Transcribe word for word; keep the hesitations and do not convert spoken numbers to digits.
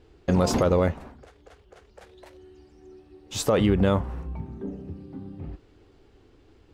Enlist, by the way. Just thought you would know.